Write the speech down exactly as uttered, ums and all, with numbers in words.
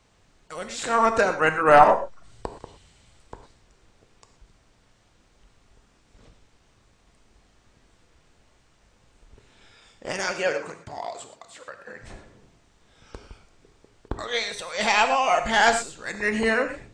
And we're just gonna let that render out. And I'll give it a quick pause while it's rendering. Okay, so we have all our passes rendered here.